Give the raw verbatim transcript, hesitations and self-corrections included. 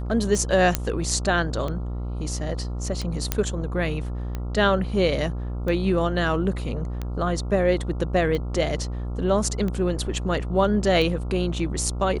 "Under this earth that we stand on," he said, setting his foot on the grave, "down here, where you are now looking, lies buried with the buried dead, the last influence which might one day have gained you respite